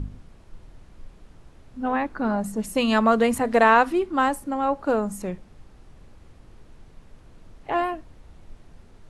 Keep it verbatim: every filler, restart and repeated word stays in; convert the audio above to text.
Não é câncer. Sim, é uma doença grave, mas não é o câncer. É,